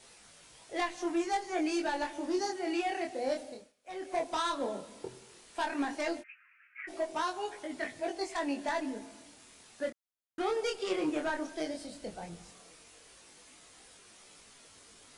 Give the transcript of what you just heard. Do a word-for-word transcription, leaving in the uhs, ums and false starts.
Las subidas del I V A, las subidas del I R P F, el copago farmacéutico, el copago, el transporte sanitario. Pero ¿dónde quieren llevar ustedes este país?